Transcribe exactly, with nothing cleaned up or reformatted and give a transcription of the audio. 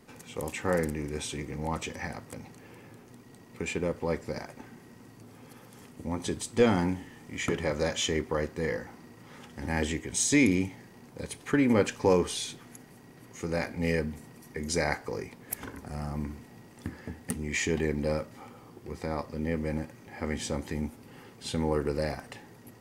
So I'll try and do this so you can watch it happen. Push it up like that. Once it's done, you should have that shape right there. And as you can see, that's pretty much close for that nib exactly. Um, and you should end up, without the nib in it, having something similar to that.